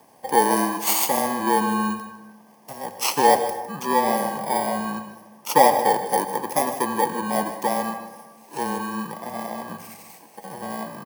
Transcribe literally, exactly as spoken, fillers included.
the sanguine correct drawing on charcoal paper, the kind of thing that you might have done in um, um,